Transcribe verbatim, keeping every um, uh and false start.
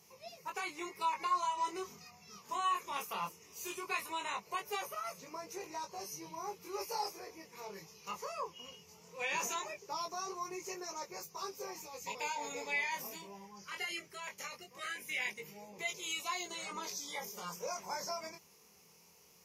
Ata yum काटना लावन पाँच पाँच सास सुजु कैसे मना पचास सास जिमन छ रियातस युवान तीस सास रखी खारे हां ओया सम ताबाल वोनी छ मेरा केस पाँच सौ सास ता वन बयास अदा यम काट था को पाँच से आते बेकी इजाई नहीं मशी सास ए भाई साहब